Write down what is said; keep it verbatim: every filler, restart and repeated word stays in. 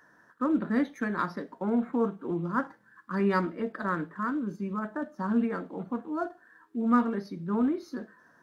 რომ დღეს ჩვენ ასე კომფორტულად აი ამ ეკრანთან ვზივართ და ძალიან კომფორტულად უმაღლესი დონის